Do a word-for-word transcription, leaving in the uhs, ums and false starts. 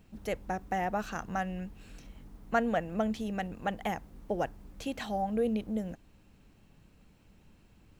เจ็บแป๊บๆอะค่ะมันมันเหมือนบางทีมันมันแอบปวดที่ท้องด้วยนิดนึง